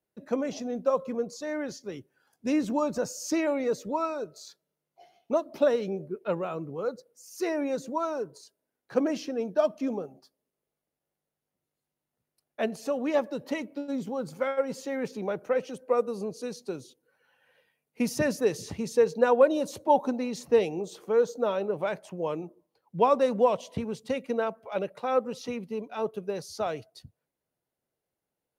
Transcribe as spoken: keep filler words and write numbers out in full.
the commissioning document seriously. These words are serious words, not playing around words, serious words, commissioning document. And so we have to take these words very seriously, my precious brothers and sisters. He says this, he says, now when he had spoken these things, verse nine of Acts one, while they watched, he was taken up and a cloud received him out of their sight.